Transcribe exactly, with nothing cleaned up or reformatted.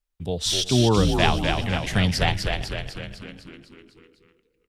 store of value, value transactions.